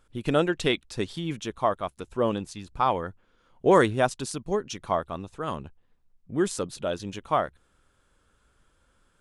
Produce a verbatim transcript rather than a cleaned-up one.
He can undertake to heave Jakark off the throne and seize power, or he has to support Jakark on the throne. We're subsidizing Jakark.